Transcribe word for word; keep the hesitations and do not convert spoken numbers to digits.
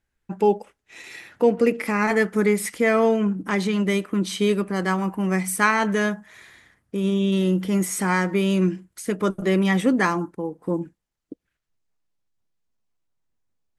um pouco complicada, por isso que eu agendei contigo para dar uma conversada e quem sabe você poder me ajudar um pouco.